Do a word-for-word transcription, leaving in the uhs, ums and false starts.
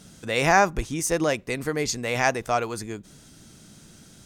they have, but he said, like, the information they had, they thought it was a good